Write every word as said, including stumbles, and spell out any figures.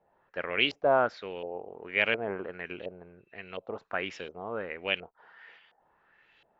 terroristas o guerra en el, en el, en, en otros países, ¿no? De, bueno,